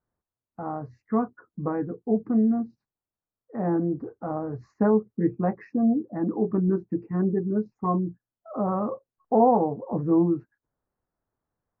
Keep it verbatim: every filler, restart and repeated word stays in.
uh, struck by the openness and uh, self-reflection and openness to candidness from uh, all of those